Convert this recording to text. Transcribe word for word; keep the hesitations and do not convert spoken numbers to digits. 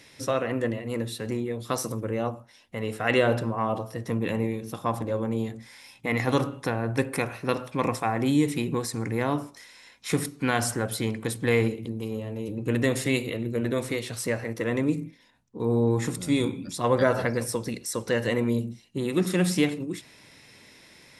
صار عندنا يعني هنا في السعودية وخاصة بالرياض، يعني فعاليات ومعارض تهتم بالأنمي والثقافة اليابانية. يعني حضرت أتذكر حضرت مرة فعالية في موسم الرياض، شفت ناس لابسين كوسبلاي اللي يعني اللي يقلدون فيه اللي يقلدون فيه شخصيات حقت الأنمي، وشفت فيه مسابقات حقت صوتي صوتيات أنمي. إيه، قلت في نفسي يا أخي وش